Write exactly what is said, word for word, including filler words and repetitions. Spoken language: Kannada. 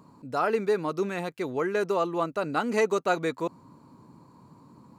ದಾಳಿಂಬೆ ಮಧುಮೇಹಕ್ಕೆ ಒಳ್ಳೇದೋ ಅಲ್ವೋ ಅಂತ ನಂಗ್ ಹೇಗ್ ಗೊತ್ತಾಗ್ಬೇಕು?